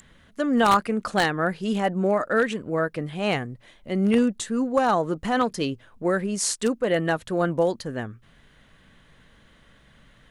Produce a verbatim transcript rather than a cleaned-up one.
Them knock and clamor, he had more urgent work in hand, and knew too well the penalty were he stupid enough to unbolt to them.